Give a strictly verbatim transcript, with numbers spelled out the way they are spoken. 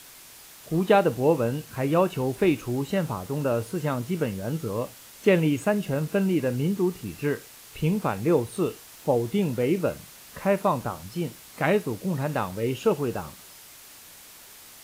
胡佳的博文还要求废除宪法中的四项基本原则，建立三权分立的民主体制，平反六四，否定维稳，开放党禁，改组共产党为社会党。